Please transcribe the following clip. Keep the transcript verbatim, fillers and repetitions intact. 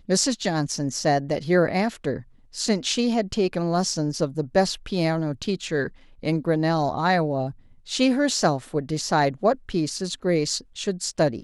Missus Johnson said that hereafter, since she had taken lessons of the best piano teacher in Grinnell, Iowa, she herself would decide what pieces Grace should study.